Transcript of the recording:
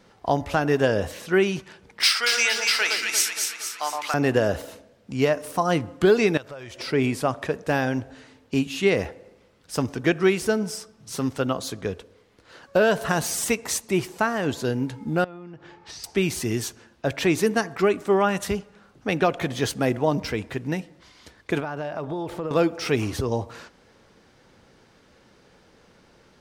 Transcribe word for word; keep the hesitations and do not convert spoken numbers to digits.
on planet Earth. Three trillion trees on planet Earth. Yet five billion of those trees are cut down each year. Some for good reasons, some for not so good. Earth has sixty thousand known species of trees. Isn't that great variety? I mean, God could have just made one tree, couldn't he? Could have had a, a world full of oak trees or